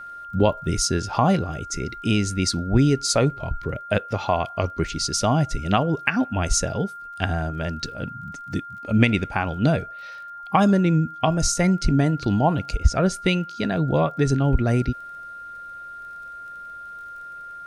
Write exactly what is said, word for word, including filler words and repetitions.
What this has highlighted is this weird soap opera at the heart of British society. And I will out myself, um, and uh, the, many of the panel know, I'm an I'm a sentimental monarchist. I just think, you know what, there's an old lady